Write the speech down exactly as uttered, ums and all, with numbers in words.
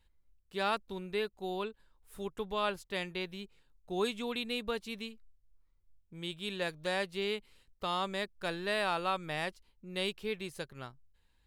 क्या तुं'दे कोल फुटबाल स्टडें दी कोई जोड़ी नेईं बची दी ? मिगी लगदा ऐ जे तां में कल्लै आह्‌ला मैच नेईं खेढी सकनां।